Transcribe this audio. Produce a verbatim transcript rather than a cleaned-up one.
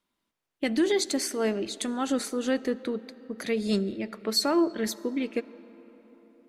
Я дуже щасливий, що можу служити тут, в Україні, як посол Республіки